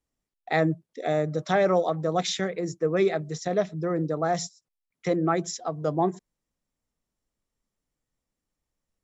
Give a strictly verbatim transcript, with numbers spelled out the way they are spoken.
And uh, the title of the lecture is The Way of the Salaf During the Last ten Nights of the Month